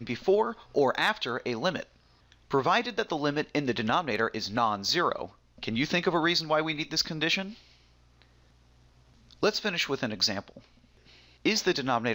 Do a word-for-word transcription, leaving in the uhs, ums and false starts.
before or after a limit, provided that the limit in the denominator is non-zero. Can you think of a reason why we need this condition? Let's finish with an example. Is the denominator